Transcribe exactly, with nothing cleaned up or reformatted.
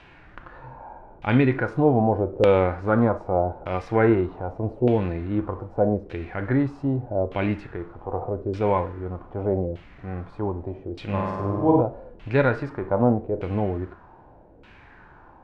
Америка снова может заняться своей санкционной и протекционистской агрессией, политикой, которая характеризовала ее на протяжении всего две тысячи восемнадцатого года. Для российской экономики это новый вид